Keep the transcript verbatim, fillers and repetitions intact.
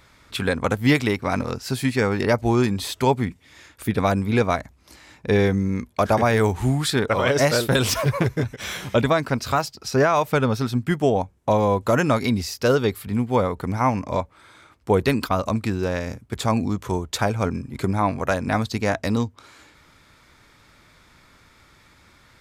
Jylland, hvor der virkelig ikke var noget, så synes jeg jo, at jeg boede i en storby, fordi der var en villavej. Øhm, og der var jo huse og asfalt. asfalt. Og det var en kontrast, så jeg opfattede mig selv som byboer, og gør det nok egentlig stadigvæk, fordi nu bor jeg jo i København, og bor i den grad omgivet af beton ude på Teglholmen i København, hvor der nærmest ikke er andet.